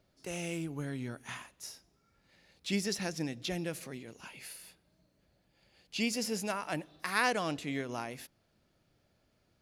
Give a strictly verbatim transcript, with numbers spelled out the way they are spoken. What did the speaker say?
Stay where you're at. Jesus has an agenda for your life. Jesus is not an add-on to your life.